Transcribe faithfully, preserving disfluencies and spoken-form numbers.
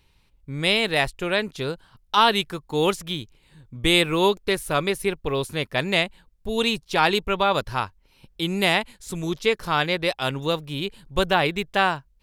में रैस्टोरैंट च हर इक कोर्स गी बेरोक ते समें सिर परोसने कन्नै पूरी चाल्ली प्रभावत हा; इ'न्नै समूचे खाने दे अनुभव गी बधाई दित्ता।